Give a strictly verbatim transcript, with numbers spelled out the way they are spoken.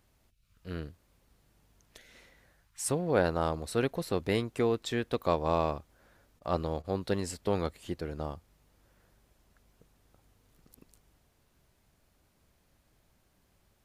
うん。そうやな。もうそれこそ勉強中とかは、あの、本当にずっと音楽聴いとるな。